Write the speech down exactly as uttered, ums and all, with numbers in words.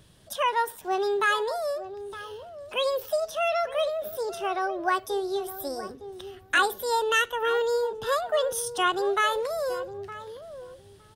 Turtle swimming by me. Green sea turtle, green sea turtle, what do you see? I see a macaroni penguin strutting by me.